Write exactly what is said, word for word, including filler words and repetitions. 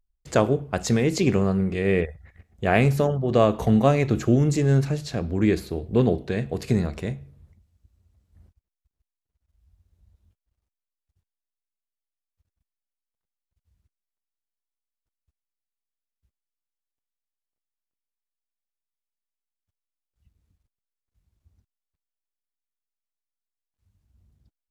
자고 아침에 일찍 일어나는 게 야행성보다 건강에도 좋은지는 사실 잘 모르겠어. 넌 어때? 어떻게 생각해?